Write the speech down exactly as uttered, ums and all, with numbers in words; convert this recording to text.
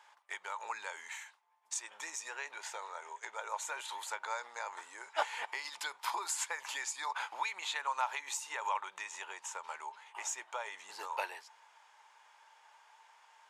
Eh bien, on l'a eu. C'est Désiré de Saint-Malo. Et bien alors ça, je trouve ça quand même merveilleux. Et il te pose cette question. Oui, Michel, on a réussi à avoir le Désiré de Saint-Malo. Et c'est pas évident. Vous êtes balèze.